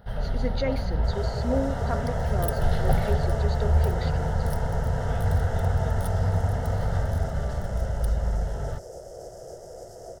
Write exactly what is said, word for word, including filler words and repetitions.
is adjacent to a small public plaza located just on King Street.